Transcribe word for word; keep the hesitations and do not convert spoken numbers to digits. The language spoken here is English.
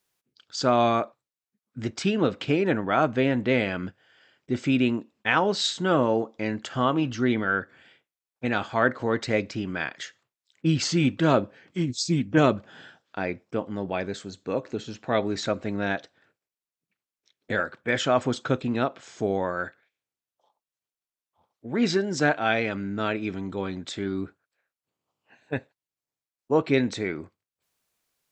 saw the team of Kane and Rob Van Dam defeating Al Snow and Tommy Dreamer in a hardcore tag team match. E C dub, E C dub. I don't know why this was booked. This was probably something that Eric Bischoff was cooking up for reasons that I am not even going to look into.